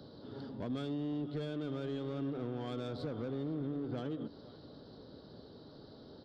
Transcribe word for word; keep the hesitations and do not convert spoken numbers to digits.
ومن كان مريضا أو على سفر فعدة